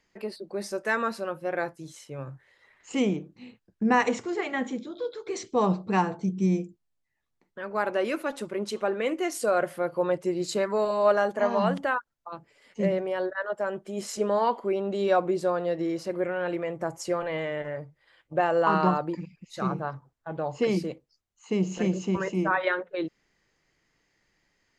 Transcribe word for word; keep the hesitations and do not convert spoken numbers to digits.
Che su questo tema sono ferratissima. Sì, ma eh, scusa, innanzitutto tu che sport pratichi? Ma guarda, io faccio principalmente surf, come ti dicevo l'altra Ah, volta, eh, sì. mi alleno tantissimo, quindi ho bisogno di seguire un'alimentazione Ad bella hoc, sì, bilanciata, ad hoc, sì, sì, sì, sì, perché sì, come sì. sai anche il